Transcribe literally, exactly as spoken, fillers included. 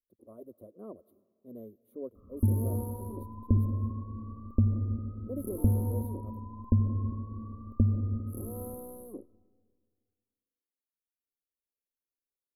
Apply the technology in a short open letter to Mister Tuesday, mitigating the risk of it.